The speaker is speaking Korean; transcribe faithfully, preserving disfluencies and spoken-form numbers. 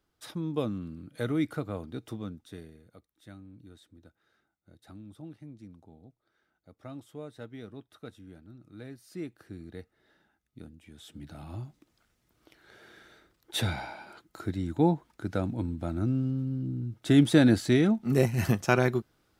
삼 번 에로이카 가운데 두 번째 악장이었습니다. 장송 행진곡 프랑스와 자비에 로트가 지휘하는 레시에클의 연주였습니다. 자, 그리고 그 다음 음반은 제임스 에너스예요? 네, 잘 알고